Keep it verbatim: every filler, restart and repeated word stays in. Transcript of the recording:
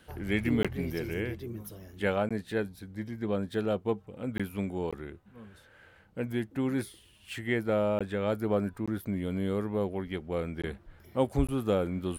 레디메이드 인데레 자가니 차 디디디 반찰라 법 안디 중고르 안디 투리스트 치게다 자가데 반 투리스트 연이 여러바 고르게 보는데 아 군수다 인도